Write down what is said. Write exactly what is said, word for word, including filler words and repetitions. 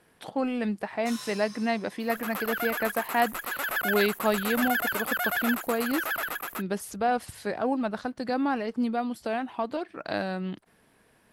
ادخل الامتحان في لجنة، يبقى في لجنة كده فيها كذا حد ويقيموا، كنت باخد تقييم كويس. بس بقى في اول ما دخلت جامعة لقيتني بقى مستواي انحدر.